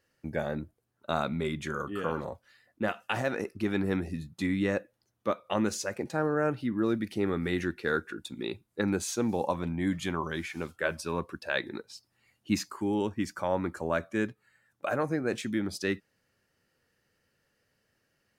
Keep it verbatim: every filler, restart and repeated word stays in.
gun uh, major or yeah. colonel. Now, I haven't given him his due yet, but on the second time around, he really became a major character to me and the symbol of a new generation of Godzilla protagonists. He's cool, he's calm and collected, but I don't think that should be a mistake.